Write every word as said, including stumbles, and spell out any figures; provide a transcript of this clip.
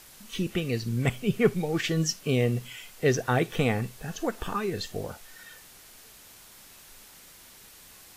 keeping as many emotions in as I can. That's what pi is for.